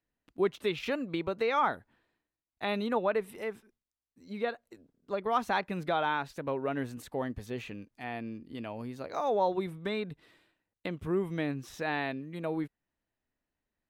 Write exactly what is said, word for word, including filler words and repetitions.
which they shouldn't be, but they are. And you know what? If if you get, like Ross Atkins got asked about runners in scoring position, and you know he's like, oh well, we've made improvements, and you know we've